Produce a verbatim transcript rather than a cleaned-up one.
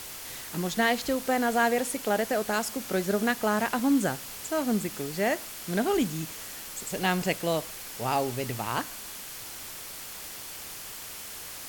A možná ještě úplně na závěr si kladete otázku, proč zrovna Klára a Honza. Co, Honziku, že? Mnoho lidí se nám řeklo, wow, vy dva?